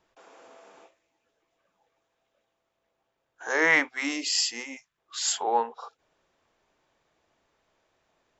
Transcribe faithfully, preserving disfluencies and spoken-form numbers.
эй би си сонг